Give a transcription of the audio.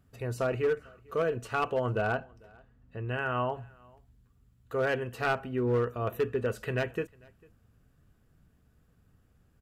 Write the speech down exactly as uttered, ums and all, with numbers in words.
hand side here. Go ahead and tap on that, and now go ahead and tap your uh, Fitbit that's connected.